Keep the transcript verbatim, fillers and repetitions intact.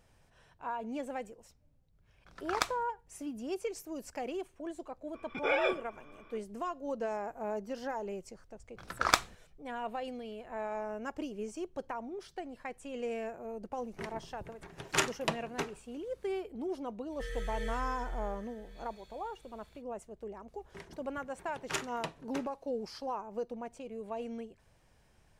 не заводилось. Это свидетельствует скорее в пользу какого-то планирования. То есть два года держали этих, так сказать, войны на привязи, потому что не хотели дополнительно расшатывать душевное равновесие элиты. Нужно было, чтобы она ну, работала, чтобы она впряглась в эту лямку, чтобы она достаточно глубоко ушла в эту материю войны,